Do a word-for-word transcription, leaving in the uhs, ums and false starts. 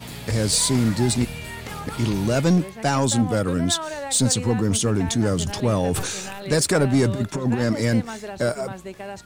has seen Disney eleven thousand veterans since the program started in two thousand twelve. That's got to be a big program, and uh,